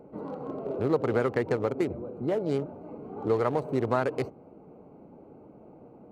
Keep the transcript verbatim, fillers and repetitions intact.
Es lo primero que hay que advertir. Y allí logramos firmar este